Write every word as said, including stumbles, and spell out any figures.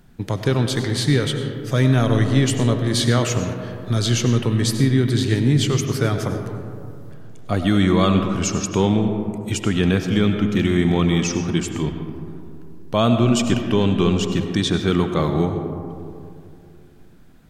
των πατέρων της Εκκλησίας θα είναι αρρωγή στο να πλησιάσουμε, να ζήσουμε το μυστήριο της γεννήσεως του Θεανθρώπου. Αγίου Ιωάννου του Χρυσοστόμου, εις το γενέθλιον του Κυρίου ημών Ιησού Χριστού. Πάντων σκυρτώντων σκυρτής εθέλω καγώ,